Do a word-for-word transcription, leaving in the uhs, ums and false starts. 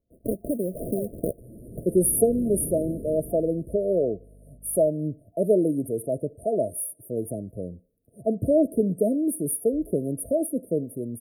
They're probably a shortcut. Because some were saying they were following Paul, some other leaders like Apollos, for example. And Paul condemns this thinking and tells the Corinthians